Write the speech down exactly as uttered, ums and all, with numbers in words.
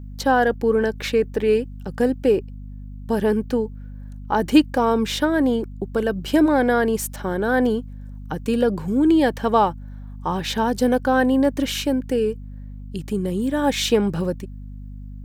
सञ्चारपूर्णक्षेत्रे अकल्पे, परन्तु अधिकांशानि उपलभ्यमानानि स्थानानि अतिलघूनि अथवा आशाजनकानि न दृश्यन्ते इति नैराश्यं भवति।